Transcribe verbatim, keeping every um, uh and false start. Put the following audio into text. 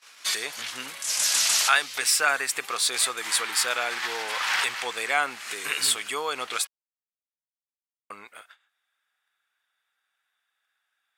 Uh-huh. A empezar este proceso de visualizar algo empoderante. Soy yo en otro estado.